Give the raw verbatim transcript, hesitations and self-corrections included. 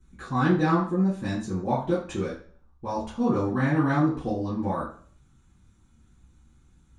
He climbed down from the fence and walked up to it, while Toto ran around the pole and barked.